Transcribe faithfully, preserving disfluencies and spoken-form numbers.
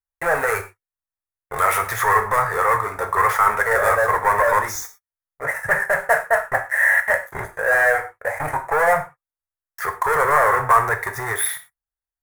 ولا ايه؟ عشان دي في اوروبا يا راجل، ده الجغرافيا عندك كده خربانه خالص. احنا في الكوره في الكوره بقى اوروبا عندك كتير.